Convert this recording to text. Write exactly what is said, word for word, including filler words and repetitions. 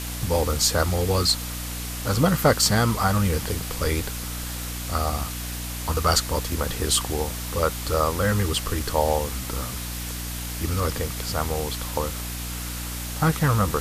well, than Samuel was. As a matter of fact, Sam, I don't even think played uh, on the basketball team at his school, but uh, Laramie was pretty tall, and uh, even though I think Samuel was taller, I can't remember.